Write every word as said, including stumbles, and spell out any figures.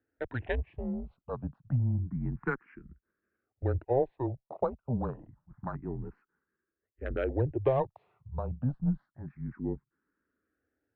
apprehensions of its being the infection went also quite away with my illness, and I went about my business as usual.